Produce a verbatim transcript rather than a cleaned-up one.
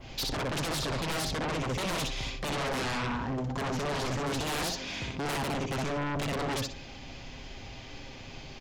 Nosotros escogimos una petición, pero la conocemos desde hace unos días, la petición que